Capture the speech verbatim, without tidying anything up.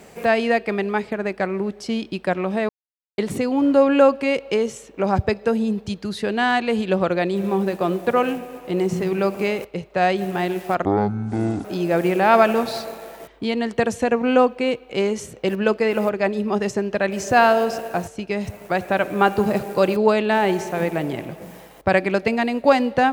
Aida Kemenmacher de Carlucci y Carlos Heu. El segundo bloque es los aspectos institucionales y los organismos de control. En ese bloque está Ismael Farrando y Gabriela Ábalos. Y en el tercer bloque es el bloque de los organismos descentralizados, así que va a estar Matus Escorihuela e Isabel Añelo. Para que lo tengan en cuenta,